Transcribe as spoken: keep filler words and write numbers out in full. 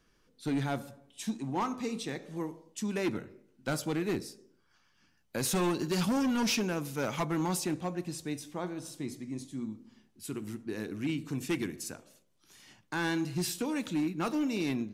So you have two, one paycheck for two labor. That's what it is. Uh, so the whole notion of uh, Habermasian public space, private space begins to sort of uh, reconfigure itself. And historically, not only in